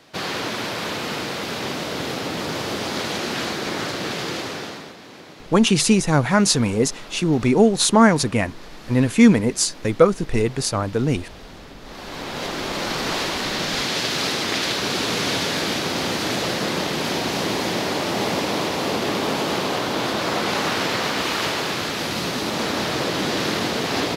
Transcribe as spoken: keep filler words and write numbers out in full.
When she sees how handsome he is, she will be all smiles again, and in a few minutes they both appeared beside the leaf.